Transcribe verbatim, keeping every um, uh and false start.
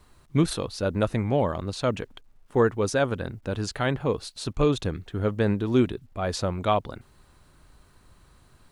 Musso said nothing more on the subject, for it was evident that his kind host supposed him to have been deluded by some goblin.